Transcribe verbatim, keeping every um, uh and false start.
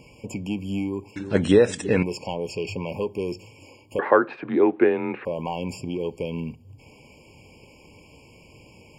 to give you a gift in this conversation. My hope is for our hearts to be open, for our minds to be open.